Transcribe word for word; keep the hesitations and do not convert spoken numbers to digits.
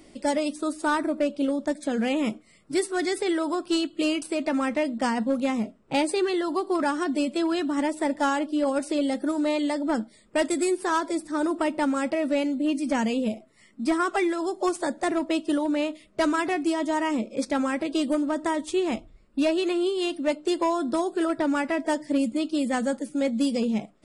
कर एक सौ साठ रुपए किलो तक चल रहे हैं, जिस वजह से लोगों की प्लेट से टमाटर गायब हो गया है। ऐसे में लोगों को राहत देते हुए भारत सरकार की ओर से लखनऊ में लगभग प्रतिदिन सात स्थानों पर टमाटर वैन भेजी जा रही है, जहां पर लोगों को सत्तर रुपए किलो में टमाटर दिया जा रहा है। इस टमाटर की गुणवत्ता अच्छी है। यही नहीं, एक व्यक्ति को दो किलो टमाटर तक खरीदने की इजाजत इसमें दी गई है।